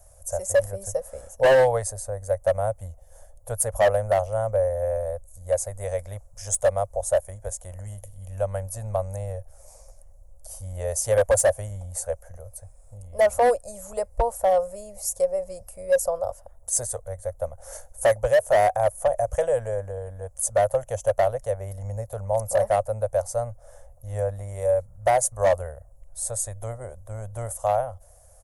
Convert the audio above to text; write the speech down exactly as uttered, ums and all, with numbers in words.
C'est sa fille, sa fille. Oui, oui, oui, c'est ça, exactement. Puis tous ses problèmes d'argent, ben, il essaie de les régler justement pour sa fille, parce que lui, il l'a même dit de moment donné qu'il, euh, s'il n'y avait pas sa fille, il ne serait plus là. Il... Dans le fond, il ne voulait pas faire vivre ce qu'il avait vécu à son enfant. C'est ça, exactement. Fait que bref, à, à fin, après le, le, le, le petit battle que je te parlais, qui avait éliminé tout le monde, une ouais. cinquantaine de personnes, il y a les euh, Bass Brothers. Ça, c'est deux, deux, deux frères.